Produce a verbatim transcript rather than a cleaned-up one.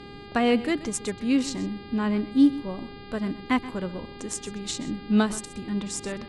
By a good distribution, not an equal, but an equitable distribution must be understood.